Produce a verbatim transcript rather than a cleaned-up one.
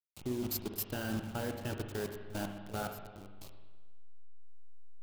Tubes withstand higher temperatures than glass tubes.